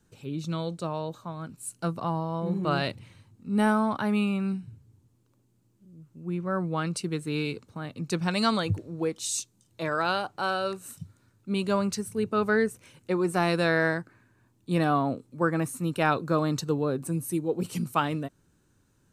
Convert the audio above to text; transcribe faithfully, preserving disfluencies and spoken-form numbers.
occasional doll haunts of all, mm-hmm. but no, I mean, we were one too busy playing, depending on like which era of me going to sleepovers, it was either, you know, we're going to sneak out, go into the woods and see what we can find there.